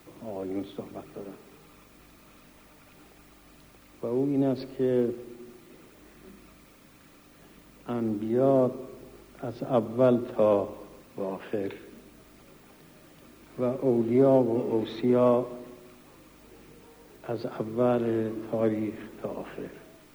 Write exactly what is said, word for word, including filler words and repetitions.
آقایون صحبت دارن و او این است که انبیا از اول تا و آخر و اولیا و اوصیا از اول تاریخ تا آخر